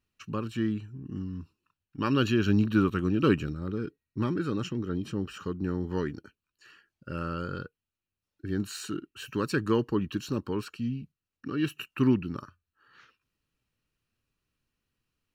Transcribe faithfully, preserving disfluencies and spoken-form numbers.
bardziej, mam nadzieję, że nigdy do tego nie dojdzie, no ale mamy za naszą granicą wschodnią wojnę. E, więc sytuacja geopolityczna Polski no, jest trudna.